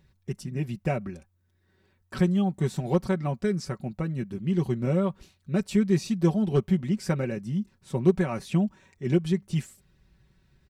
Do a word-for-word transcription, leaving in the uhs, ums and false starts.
est inévitable. Craignant que son retrait de l'antenne s'accompagne de mille rumeurs, Mathieu décide de rendre publique sa maladie, son opération et l'objectif